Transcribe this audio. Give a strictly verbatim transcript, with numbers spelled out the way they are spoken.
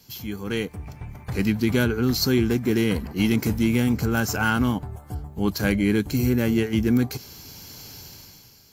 shii hore kadib dagaal culus ay la galeen ciidanka deegaanka Laascaano oo taageero ka helaya ciidamada